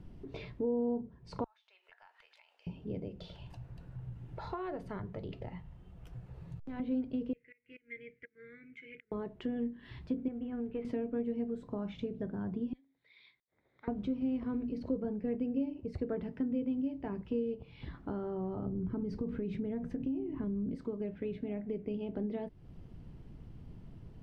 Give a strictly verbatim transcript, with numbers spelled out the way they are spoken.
वो scotch tape लगाते जाएंगे। ये देखिए बहुत आसान तरीका है। नाज़रीन एक एक करके मैंने तमाम जो है टमाटर जितने भी हैं उनके सर पर जो है वो स्कॉच टेप लगा दी है। अब जो है हम इसको बंद कर देंगे, इसके ऊपर ढक्कन दे देंगे ताकि हम इसको फ्रिज में रख सकें। हम इसको अगर फ्रिज में रख देते हैं पंद्रह